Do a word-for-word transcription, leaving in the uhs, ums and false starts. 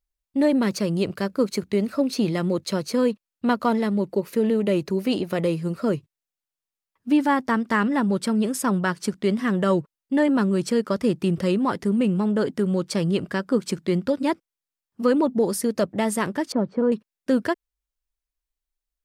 nơi mà trải nghiệm cá cược trực tuyến không chỉ là một trò chơi mà còn là một cuộc phiêu lưu đầy thú vị và đầy hứng khởi. Viva tám mươi tám là một trong những sòng bạc trực tuyến hàng đầu, nơi mà người chơi có thể tìm thấy mọi thứ mình mong đợi từ một trải nghiệm cá cược trực tuyến tốt nhất. Với một bộ sưu tập đa dạng các trò chơi, từ các